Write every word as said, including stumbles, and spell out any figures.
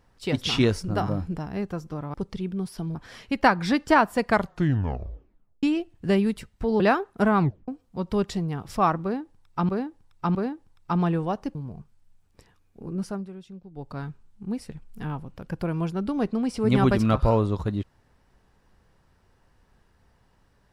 чесно. І чесно, да, да. Да, это здорово. Потрібно само. І так, життя – це картина. І дають поля, рамку, оточення фарби, аби, аби, а малювати мому. На самом деле, очень глубокая мысль, а, вот, о которой можно думать. Но мы сегодня Не будем на паузу ходить.